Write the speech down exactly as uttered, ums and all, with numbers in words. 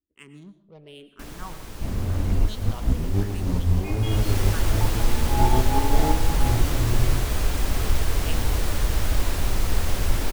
Any remain unknown.